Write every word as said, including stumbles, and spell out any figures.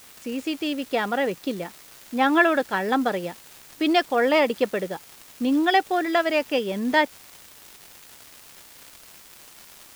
C C T V camera വെക്കില്ല, ഞങ്ങളോട് കള്ളം പറയാ, പിന്നെ കൊള്ളയടിക്കപ്പെടുക. നിങ്ങളെപ്പോലുള്ളവരെയൊക്കെ എന്താ